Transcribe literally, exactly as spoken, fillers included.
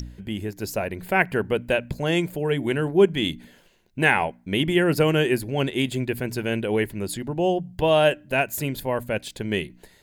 be his deciding factor, but that playing for a winner would be. Now, maybe Arizona is one aging defensive end away from the Super Bowl, but that seems far-fetched to me.